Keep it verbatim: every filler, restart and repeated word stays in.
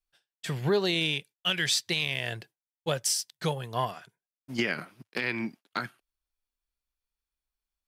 to really understand what's going on. Yeah, and I